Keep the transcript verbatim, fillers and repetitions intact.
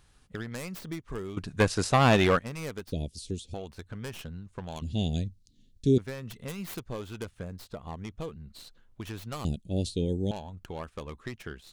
It remains to be proved that society or any of its officers holds a commission from on high to avenge any supposed offense to omnipotence, which is not also a wrong to our fellow creatures.